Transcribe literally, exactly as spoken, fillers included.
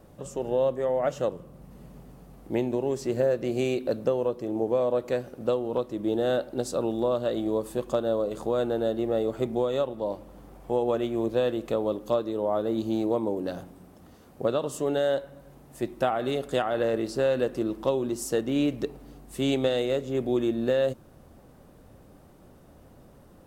الدرس الرابع عشر من دروس هذه الدورة المباركة، دورة بناء. نسأل الله أن يوفقنا وإخواننا لما يحب ويرضى، هو ولي ذلك والقادر عليه ومولاه. ودرسنا في التعليق على رسالة القول السديد فيما يجب لله